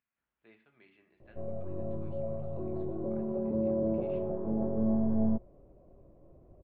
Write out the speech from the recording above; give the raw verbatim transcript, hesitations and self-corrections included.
The information is then provided to a human colleagues who finalize the application.